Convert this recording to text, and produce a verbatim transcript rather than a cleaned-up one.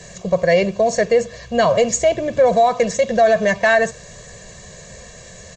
desculpa para ele, com certeza. Não, ele sempre me provoca, ele sempre dá olhar pra minha cara.